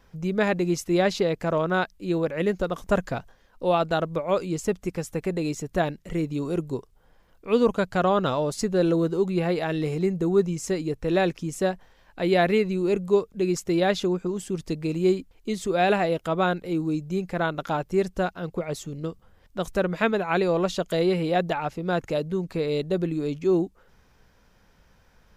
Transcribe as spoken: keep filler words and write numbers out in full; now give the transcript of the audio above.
diimaha dhegaystayaasha ee corona iyo warcelinta dhakhtarka oo aad arbaco iyo sabti kasta ka dhegaysataan Radio Ergo. Cudurka corona oo sida la wada og yahay aan la helin dawadiisa iyo talaalkiisa ayaa Radio Ergo dhegaystayaasha wuxuu u suurtageliyay in su'aalaha ay qabaan ay weydiin karaan dhaqaatiirta aan ku casuuno. Dhakhtar Maxamed Cali oo la shaqeeya hay'adda caafimaadka adduunka ee W H O